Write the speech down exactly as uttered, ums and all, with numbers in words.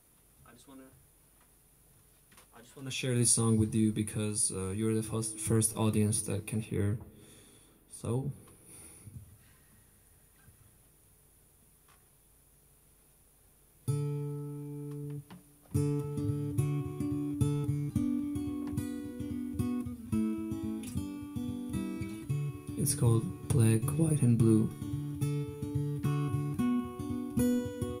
I just wanna, I just wanna share this song with you because uh, you're the first first audience that can hear. So. It's called Black, White and Blue.